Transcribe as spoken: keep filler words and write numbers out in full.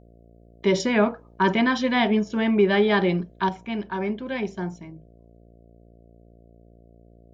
Teseok Atenasera egin zuen bidaiaren azken abentura izan zen.